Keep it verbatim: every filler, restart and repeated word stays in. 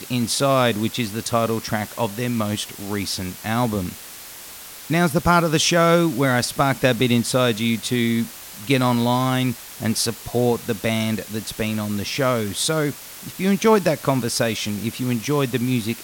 Inside, which is the title track of their most recent album. Now's the part of the show where I spark that bit inside you to get online and support the band that's been on the show. So if you enjoyed that conversation, if you enjoyed the music